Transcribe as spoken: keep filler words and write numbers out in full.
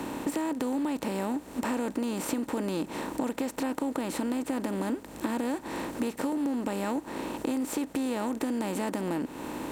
रोजा द' मायथाइयाव भारतनि सिम्फनी अर्केस्ट्राखौ गायसननाय जादोंमोन आरो बेखौ मुम्बाइआव एन सि पि आव दोननाय जादोंमोन।